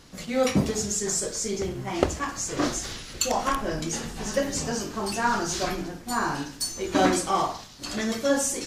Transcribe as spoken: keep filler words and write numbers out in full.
Fewer businesses succeed in paying taxes. What happens is the deficit doesn't come down as the government had planned, it goes up. And in the first six